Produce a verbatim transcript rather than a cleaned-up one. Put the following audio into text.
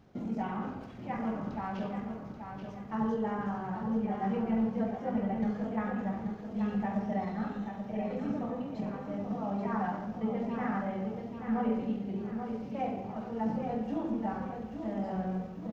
diciamo, che hanno portato alla, alla riorganizzazione della nostra pianta di Casa Serena e si sono cominciate poi a determinare nuovi equilibri che con la sua aggiunta